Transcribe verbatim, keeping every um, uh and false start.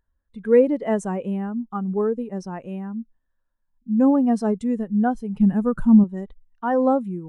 Degraded as I am, unworthy as I am, knowing as I do that nothing can ever come of it, I love you